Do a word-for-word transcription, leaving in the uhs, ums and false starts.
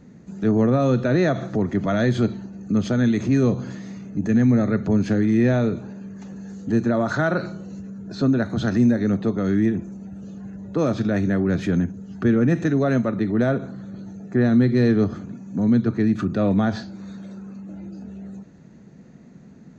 desbordado de tarea, porque para eso nos han elegido y tenemos la responsabilidad de trabajar. Son de las cosas lindas que nos toca vivir todas las inauguraciones, pero en este lugar en particular, créanme que de los momentos que he disfrutado más